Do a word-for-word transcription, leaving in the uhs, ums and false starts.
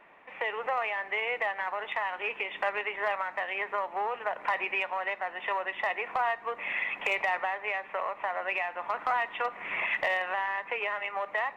سه روز آینده در نوار شرقی کشور به ویژه در منطقه زابل و پدیده غالب وزش باد شدید خواهد بود که در بعضی از ساعات سبب گرد و خاک خواهد شد و طی همین مدت